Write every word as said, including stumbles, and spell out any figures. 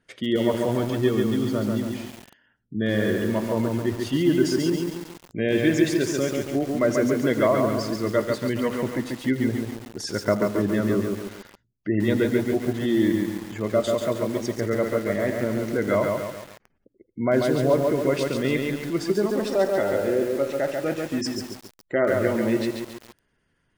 Acho que é uma forma de reunir os amigos, né, de uma forma divertida, assim, né, às vezes é estressante um pouco, mas é muito legal, né, você jogar principalmente jogos competitivos, né, você acaba perdendo, perdendo ali um pouco de jogar só casualmente, você quer jogar para ganhar, então é muito legal. Mas um hobby que eu gosto também é que você deve gostar, cara, é praticar atividade física. Cara, realmente